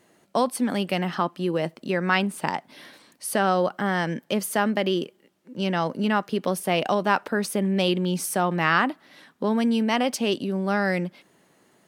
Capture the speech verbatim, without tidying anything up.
ultimately going to help you with your mindset. So um, if somebody, you know, you know, people say, oh, that person made me so mad. Well, when you meditate, you learn